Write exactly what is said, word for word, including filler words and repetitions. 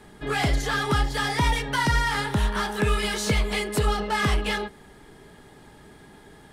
Rich, I watch, I let it burn. I threw your shit into a bag and